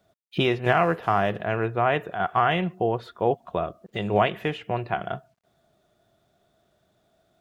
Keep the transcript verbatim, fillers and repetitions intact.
He is now retired and resides at Iron Horse Golf Club in Whitefish, Montana.